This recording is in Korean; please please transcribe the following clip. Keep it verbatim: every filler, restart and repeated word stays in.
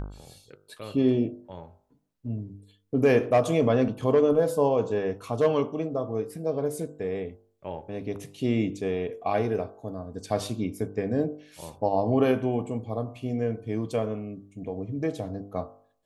약간 특히 어, 음. 근데 나중에 만약에 결혼을 해서 이제 가정을 꾸린다고 생각을 했을 때, 어, 만약에 특히 이제 아이를 낳거나 이제 자식이 있을 때는 어, 어, 아무래도 좀 바람피는 배우자는 좀 너무 힘들지 않을까.